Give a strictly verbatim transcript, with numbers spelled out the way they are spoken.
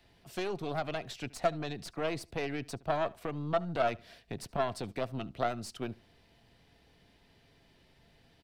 Field will have an extra ten minutes grace period to park from Monday. It's part of government plans to